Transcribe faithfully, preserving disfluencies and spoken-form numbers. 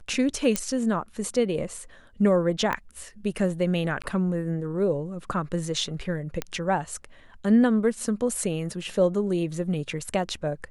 True taste is not fastidious, nor rejects, because they may not come within the rule of composition pure and picturesque, unnumbered simple scenes which fill the leaves of nature's sketchbook.